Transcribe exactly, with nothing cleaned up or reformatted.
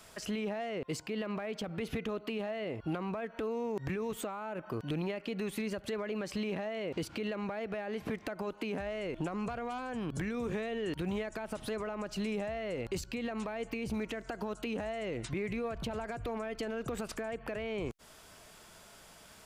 मछली है, इसकी लंबाई छब्बीस फीट होती है। नंबर टू, ब्लू शार्क दुनिया की दूसरी सबसे बड़ी मछली है, इसकी लंबाई बयालीस फीट तक होती है। नंबर वन, ब्लू व्हेल दुनिया का सबसे बड़ा मछली है, इसकी लंबाई तीस मीटर तक होती है। वीडियो अच्छा लगा तो हमारे चैनल को सब्सक्राइब करें।